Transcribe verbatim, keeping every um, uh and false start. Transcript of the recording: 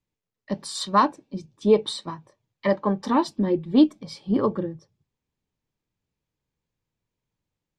It swart is djipswart en it kontrast mei it wyt is hiel grut.